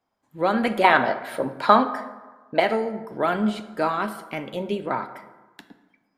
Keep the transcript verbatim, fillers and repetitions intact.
Run the gamut from punk, metal, grunge, goth, and indie rock.